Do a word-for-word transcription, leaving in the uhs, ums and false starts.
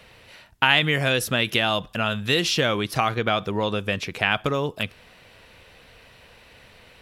I'm your host, Mike Gelb, and on this show, we talk about the world of venture capital and